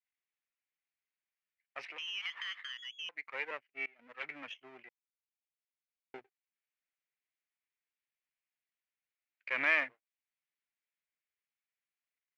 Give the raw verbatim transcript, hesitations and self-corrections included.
أصل هو بيقيدها في إيه؟ إن الراجل مشلول كمان.